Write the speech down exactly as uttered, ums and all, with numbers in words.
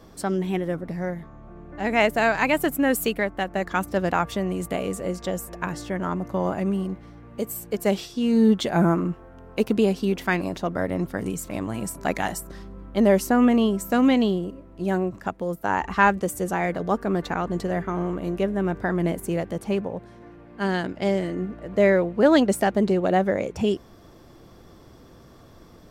so I'm going to hand it over to her. Okay, so I guess it's no secret that the cost of adoption these days is just astronomical. I mean, it's it's a huge, um, it could be a huge financial burden for these families like us. And there are so many, so many young couples that have this desire to welcome a child into their home and give them a permanent seat at the table. Um, and they're willing to step and do whatever it takes.